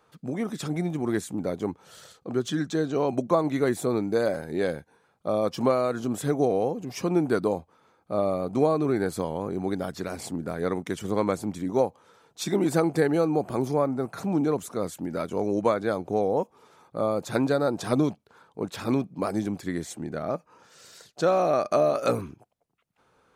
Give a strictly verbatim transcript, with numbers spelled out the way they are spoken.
목이 이렇게 잠기는지 모르겠습니다. 좀 며칠째 저 목감기가 있었는데 예, 아, 주말을 좀 새고 좀 쉬었는데도 아, 노안으로 인해서 목이 나질 않습니다. 여러분께 죄송한 말씀 드리고 지금 이 상태면 뭐 방송하는 데는 큰 문제는 없을 것 같습니다. 조금 오버하지 않고 아, 잔잔한 잔웃 오늘 잔웃 많이 좀 드리겠습니다. 자, 아, 음.